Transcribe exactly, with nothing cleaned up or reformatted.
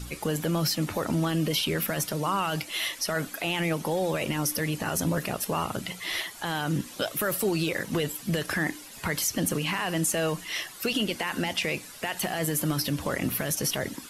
was the most important one this year for us to log. So our annual goal right now is thirty thousand workouts logged um, for a full year with the current participants that we have. And so if we can get that metric, that to us is the most important for us to start